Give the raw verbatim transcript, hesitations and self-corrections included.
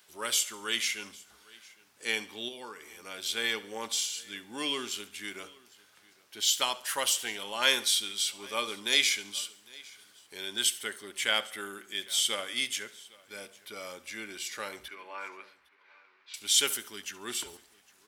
restoration and glory. And Isaiah wants the rulers of Judah to stop trusting alliances with other nations. And in this particular chapter, it's uh, Egypt that uh, Judah is trying to align with, specifically Jerusalem.